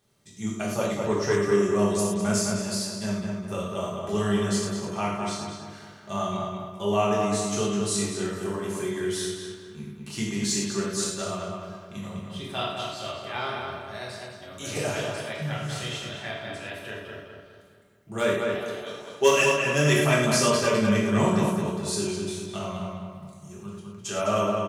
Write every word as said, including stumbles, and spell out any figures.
You I thought you portrayed really well was the messiness and the, uh, blurriness and hypocrisy. Um, a lot of these children see their authority figures keeping secrets, uh, you know. She thought she saw God in the past, you know, that's, Yeah. that's that conversation that happens after. Right. Well, and, and then they find themselves having to make their own difficult decisions. Um, you know, job,